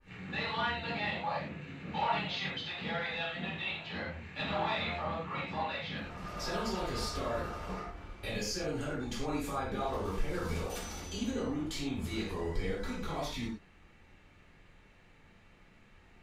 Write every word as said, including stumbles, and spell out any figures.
They line the gangway, boarding ships to carry them into danger and away from a grateful nation. Sounds like a starter. And a seven hundred twenty-five dollar repair bill. Even a routine vehicle repair could cost you